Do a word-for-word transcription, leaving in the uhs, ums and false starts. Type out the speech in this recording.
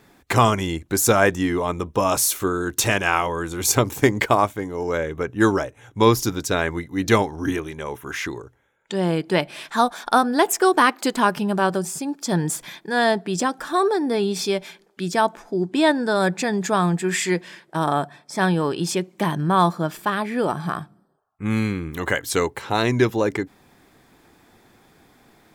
Connie beside you on the bus for ten hours or something coughing away. But you're right. Most of the time, we, we don't really know for sure. 对对，好，um, let's go back to talking about those symptoms. 那比较 common 的一些比较普遍的症状就是呃，像有一些感冒和发热哈。Mm, okay, so kind of like a